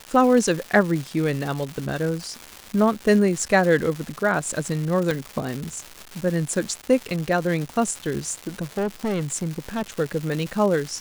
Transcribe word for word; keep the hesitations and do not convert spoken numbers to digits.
Flowers of every hue enameled the meadows, not thinly scattered over the grass as in northern climes, but in such thick and gathering clusters that the whole plain seemed a patchwork of many colors.